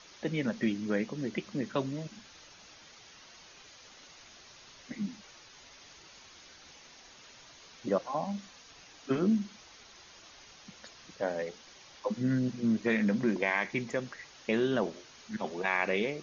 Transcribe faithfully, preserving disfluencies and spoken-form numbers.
Tất nhiên là tùy người, có người thích có người không nhé. Gió, ướm, trời, cũng cho nên đống đùi gà kim châm cái lẩu lẩu gà đấy ấy,